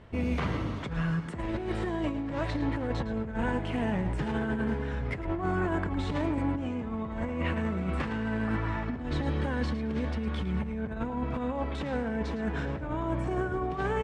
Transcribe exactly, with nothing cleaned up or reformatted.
ตราบใดที่เธอยังรักฉันก็จะรักแค่เธอคำว่ารักของฉันนั้นมีเอาไว้ให้เธอเมื่อชะตาชีวิตที่คิดให้เราพบเจอจะรอเธอไว้